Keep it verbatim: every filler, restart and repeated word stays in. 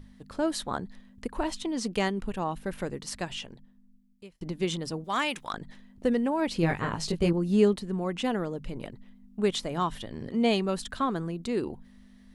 a close one, the question is again put off for further discussion. If the division is a wide one, the minority are asked if they will yield to the more general opinion, which they often, nay, most commonly do.